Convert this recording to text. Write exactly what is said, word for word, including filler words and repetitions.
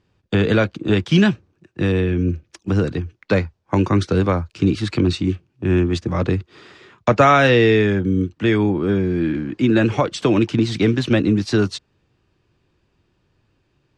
øh, eller øh, Kina, øh, hvad hedder det, da Hongkong stadig var kinesisk, kan man sige, øh, hvis det var det. Og der øh, blev øh, en eller anden højtstående kinesisk embedsmand inviteret til